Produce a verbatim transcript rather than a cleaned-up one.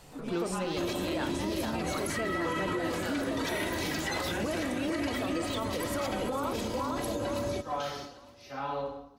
Plus media, media, media, we're new on this topic, so what? Christ shall